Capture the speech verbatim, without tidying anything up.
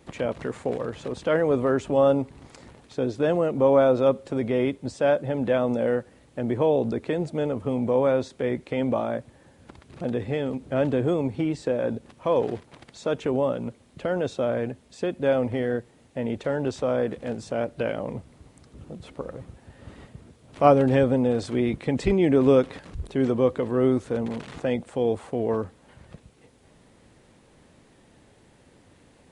chapter four. So starting with verse one, it says, Then went Boaz up to the gate and sat him down there, and behold, the kinsman of whom Boaz spake came by, unto him, unto whom he said, Ho, such a one, turn aside, sit down here. And he turned aside and sat down. Let's pray. Father in heaven, as we continue to look through the book of Ruth, and we're thankful for